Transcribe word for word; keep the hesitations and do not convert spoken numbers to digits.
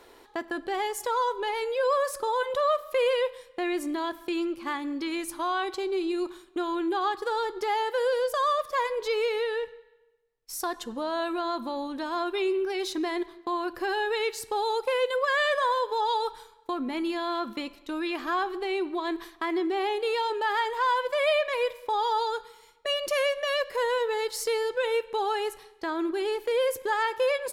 that the best of men you scorn to fear. There is nothing can dishearten you, no, not the devils of Tangier. Such were of old our Englishmen, for courage spoken well of all. For many a victory have they won, and many a man have they made fall. Maintain their courage, still brave boys, down with this black